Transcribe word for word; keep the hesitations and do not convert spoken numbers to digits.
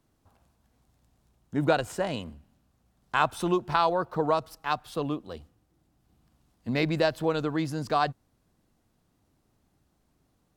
We've got a saying, absolute power corrupts absolutely. And maybe that's one of the reasons God